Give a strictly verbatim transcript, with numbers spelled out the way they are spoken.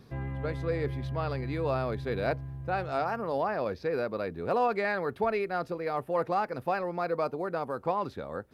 Especially if she's smiling at you, I always say that. Time, I don't know why I always say that, but I do. Hello again. We're twenty-eight now till the hour four o'clock, and a final reminder about the word now for our call this hour.